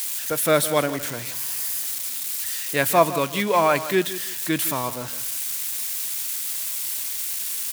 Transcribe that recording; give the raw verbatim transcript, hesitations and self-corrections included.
But first, why don't we pray? Yeah, Father God, you are a good, good Father.